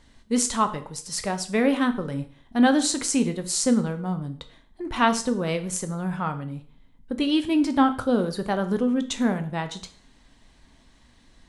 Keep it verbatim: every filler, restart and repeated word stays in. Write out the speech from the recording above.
This topic was discussed very happily, another succeeded of similar moment, and passed away with similar harmony. But the evening did not close without a little return of agitation.